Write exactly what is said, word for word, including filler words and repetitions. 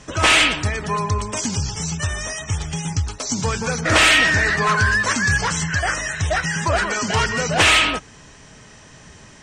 कौन है वो, बोलो कौन है वो, बोलो बोलो कौन